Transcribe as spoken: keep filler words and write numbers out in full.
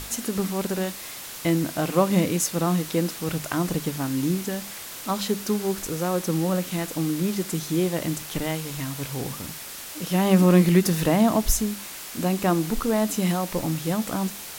te bevorderen. En Rogge is vooral gekend voor het aantrekken van liefde. Als je het toevoegt, zou het de mogelijkheid om liefde te geven en te krijgen gaan verhogen. Ga je voor een glutenvrije optie, dan kan boekweit je helpen om geld aan